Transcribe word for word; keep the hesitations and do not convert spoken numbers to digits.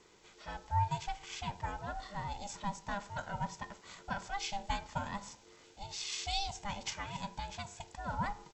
Her relationship problem uh, is her staff, not our staff. What first she meant for us? Is she is like trying attention seeker or what?